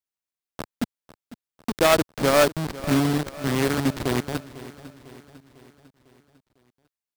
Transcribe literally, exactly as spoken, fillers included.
God is God, He is creator and created.